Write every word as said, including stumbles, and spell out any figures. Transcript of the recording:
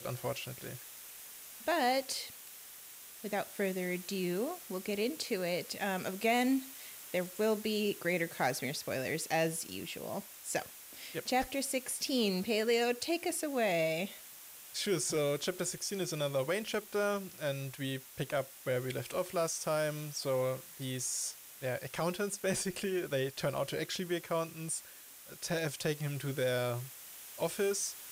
unfortunately. But without further ado, we'll get into it. Um, again, there will be greater Cosmere spoilers as usual. So, yep. Chapter sixteen, Paleo, take us away. Sure, so chapter sixteen is another Wayne chapter, and we pick up where we left off last time. So these yeah, accountants, basically, they turn out to actually be accountants, have taken him to their office,